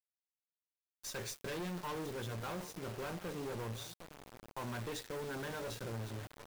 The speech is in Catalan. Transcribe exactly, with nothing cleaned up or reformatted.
S'extreien olis vegetals de plantes i llavors, el mateix que una mena de cervesa.